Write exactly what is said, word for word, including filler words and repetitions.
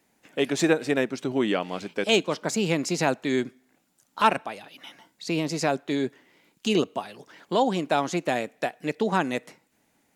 Eikö sitä, siinä ei pysty huijaamaan sitten? Ei, koska siihen sisältyy arpajainen, siihen sisältyy kilpailu. Louhinta on sitä, että ne tuhannet